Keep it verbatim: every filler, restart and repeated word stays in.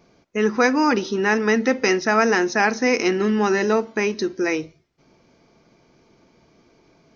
El juego originalmente pensaba lanzarse en un modelo pay to play.